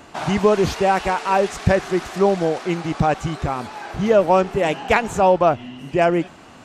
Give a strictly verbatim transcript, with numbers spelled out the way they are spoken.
Die wurde stärker, als Patrick Flomo in die Partie kam. Hier räumte er ganz sauber Derek